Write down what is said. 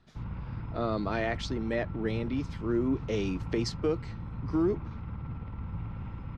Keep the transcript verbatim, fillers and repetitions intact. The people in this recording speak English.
Um, I actually met Randy through a Facebook group.